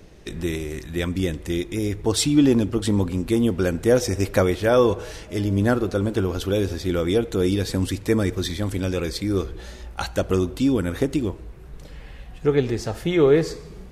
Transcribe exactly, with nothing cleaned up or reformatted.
De, de ambiente. ¿Es posible en el próximo quinquenio plantearse, es descabellado, eliminar totalmente los basurales a cielo abierto e ir hacia un sistema de disposición final de residuos hasta productivo, energético? Yo creo que el desafío es